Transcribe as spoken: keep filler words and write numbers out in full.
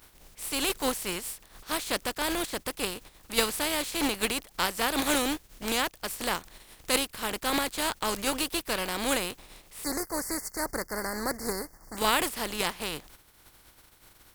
Silicosis हा शतकानुशतके व्यवसायाशी निगडीत आजार म्हणून ज्ञात असला तरी खाणकामाच्या औद्योगिकीकरणामुळे सिलिकोसिसच्या प्रकरणांमध्ये वाढ झाली आहे.